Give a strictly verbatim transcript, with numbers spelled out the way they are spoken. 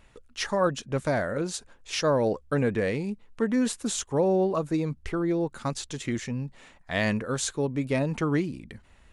Charge d'Affaires Charles Ernadet produced the scroll of the imperial constitution, and Erskine began to read.